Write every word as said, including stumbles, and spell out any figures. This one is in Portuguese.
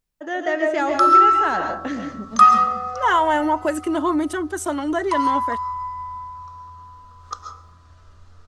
Deve ser algo engraçado. Não, é uma coisa que normalmente uma pessoa não daria numa festa.